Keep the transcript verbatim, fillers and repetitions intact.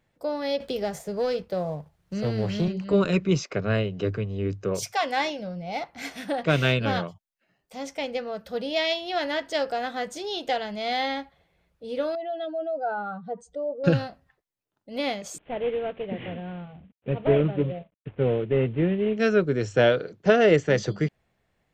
婚エピがすごいと。うんそう、もう貧うんうん。困エピしかない、逆に言うと。しかないのね。しかないのまあ、よ。確かにでも取り合いにはなっちゃうかな。はちにんいたらね、いろいろなものがはち等分ね、されるわけだから、だってサバイバル僕、で。そう、で、じゅうにん家族でさ、ただでさえうん。食費